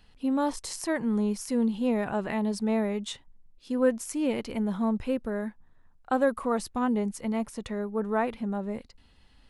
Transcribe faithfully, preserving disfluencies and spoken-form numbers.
He must certainly soon hear of Anna's marriage. He would see it in the home paper. Other correspondents in Exeter would write him of it.